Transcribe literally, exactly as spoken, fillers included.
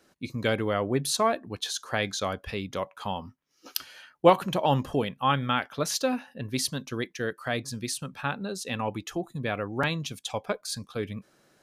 you can go to our website, which is craigs I P dot com. Welcome to On Point. I'm Mark Lister, Investment Director at Craigs Investment Partners, and I'll be talking about a range of topics, including